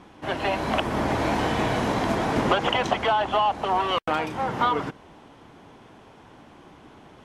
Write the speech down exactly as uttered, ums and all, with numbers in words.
fifteen. Let's get the guys off the roof.